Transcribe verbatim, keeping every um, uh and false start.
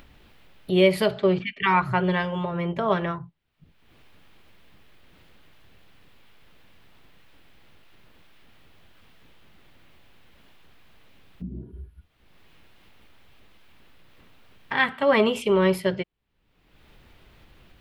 ¿Y de eso estuviste trabajando en algún momento o no? Ah, está buenísimo eso.